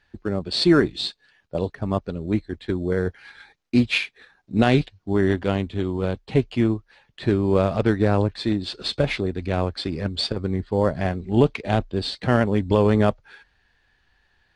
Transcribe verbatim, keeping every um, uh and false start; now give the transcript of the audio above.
Supernova series. That'll come up in a week or two, where each night we're going to uh, take you to uh, other galaxies, especially the galaxy M seventy-four, and look at this currently blowing up